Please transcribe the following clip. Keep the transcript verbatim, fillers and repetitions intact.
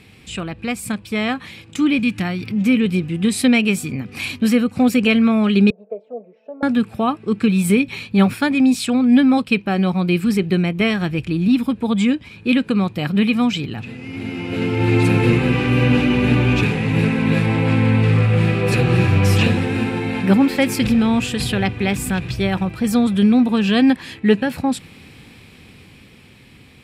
sur la place Saint-Pierre. Tous les détails dès le début de ce magazine. Nous évoquerons également les méditations du chemin de croix au Colisée. Et en fin d'émission, ne manquez pas nos rendez-vous hebdomadaires avec les livres pour Dieu et le commentaire de l'Évangile. Grande fête ce dimanche sur la place Saint-Pierre en présence de nombreux jeunes. Le pape François